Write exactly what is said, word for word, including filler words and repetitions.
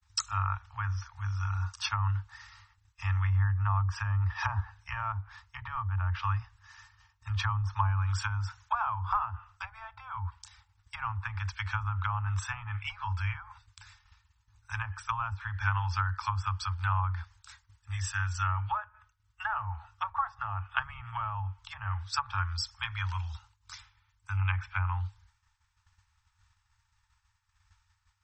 uh, with with uh, Chone, and we hear Nog saying, yeah, you do a bit, actually. And Chone, smiling, says, wow, huh, maybe I do. You don't think it's because I've gone insane and evil, do you? The next, the last three panels are close-ups of Nog, and he says, uh, what? No, of course not. I mean, well, you know, sometimes, maybe a little. Then the next panel,